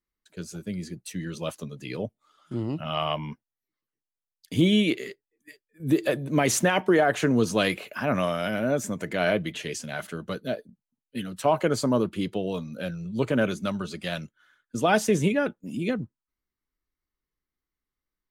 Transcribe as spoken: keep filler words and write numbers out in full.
because I think he's got two years left on the deal. Mm-hmm. Um, he, the, my snap reaction was like, I don't know, that's not the guy I'd be chasing after. But, uh, you know, talking to some other people and, and looking at his numbers again, his last season, he got, he got